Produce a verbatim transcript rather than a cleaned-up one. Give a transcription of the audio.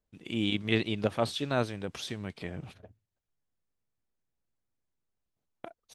E me- ainda faço ginásio, ainda por cima, que é.